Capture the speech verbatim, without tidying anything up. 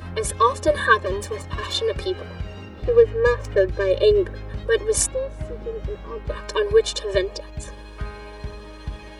as often happens with passionate people. He was mastered by anger, but was still seeking an object on which to vent it.